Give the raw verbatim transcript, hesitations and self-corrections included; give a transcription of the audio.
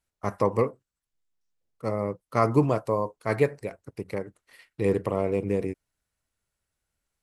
atau ber, ke, kagum atau kaget nggak ketika dari peralihan dari